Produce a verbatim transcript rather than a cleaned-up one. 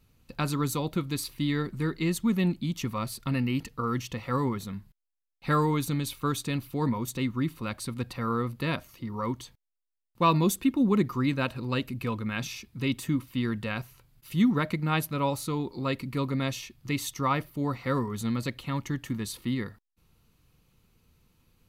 As a result of this fear, there is within each of us an innate urge to heroism. Heroism is first and foremost a reflex of the terror of death, he wrote. While most people would agree that, like Gilgamesh, they too fear death, few recognize that also, like Gilgamesh, they strive for heroism as a counter to this fear.